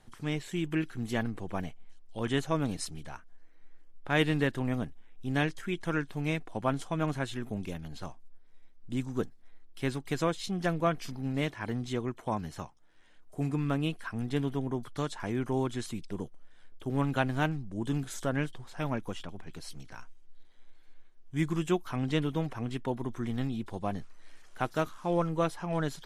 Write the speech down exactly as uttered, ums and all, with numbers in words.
식품의 수입을 금지하는 법안에 어제 서명했습니다. 바이든 대통령은 이날 트위터를 통해 법안 서명 사실을 공개하면서 미국은 계속해서 신장과 중국 내 다른 지역을 포함해서 공급망이 강제노동으로부터 자유로워질 수 있도록 동원 가능한 모든 수단을 사용할 것이라고 밝혔습니다. 위구르족 강제노동 방지법으로 불리는 이 법안은 각각 하원과 상원에서